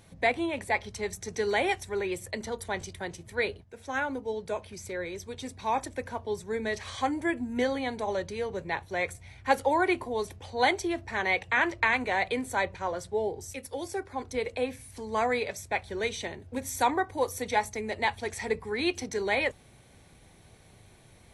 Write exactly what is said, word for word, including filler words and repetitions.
begging executives to delay its release until twenty twenty-three. The Fly on the Wall docuseries, which is part of the couple's rumored one hundred million dollars deal with Netflix, has already caused plenty of panic and anger inside Palace walls. It's also prompted a flurry of speculation, with some reports suggesting that Netflix had agreed to delay its